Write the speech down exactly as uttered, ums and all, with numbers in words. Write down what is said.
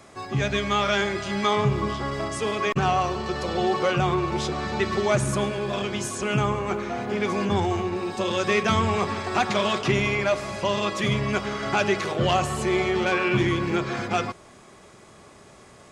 Il y a des marins qui mangent sur des nappes trop blanches, des poissons ruisselants, ils vous montrent des dents, à croquer la fortune, à décroisser la lune, à